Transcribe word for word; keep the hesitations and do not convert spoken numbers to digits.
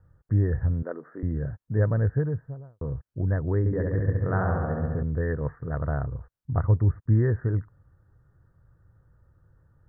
pies Andalucía, de amaneceres salados, una huella que se clava en senderos labrados. Bajo tus pies el